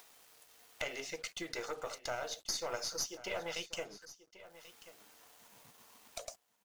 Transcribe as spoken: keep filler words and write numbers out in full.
Elle effectue des reportages sur la société américaine.